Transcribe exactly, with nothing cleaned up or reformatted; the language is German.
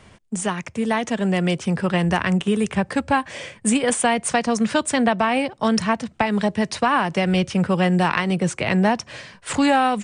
sagt die Leiterin der Mädchenchorende, Angelika Küpper. Sie ist seit zweitausendvierzehn dabei und hat beim Repertoire der Mädchenchorende einiges geändert. Früher